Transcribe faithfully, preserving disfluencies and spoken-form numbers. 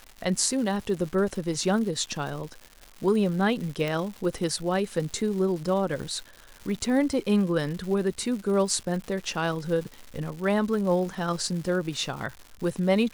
and soon after the birth of his youngest child, William Nightingale, with his wife and two little daughters, returned to England, where the two girls spent their childhood in a rambling old house in Derbyshire, with many